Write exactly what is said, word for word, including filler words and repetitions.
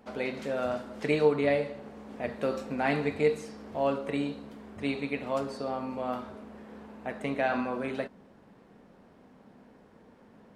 I played uh, three O D I. I took nine wickets, all three three wicket hauls. So I'm, uh, I think I'm very lucky.